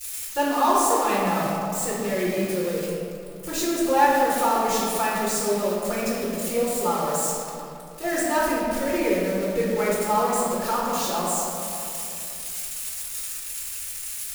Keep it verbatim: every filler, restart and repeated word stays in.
"Them also I know," said Mary eagerly, for she was glad her father should find her so well acquainted with the field flowers. "There is nothing prettier than the big white flowers of the cockle shells."